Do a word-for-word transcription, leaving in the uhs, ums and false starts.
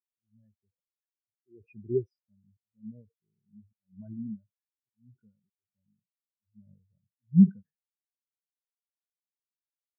знаете, чабрец, там, замок, не знаю, малина, ника, там, не знаю, там, ника.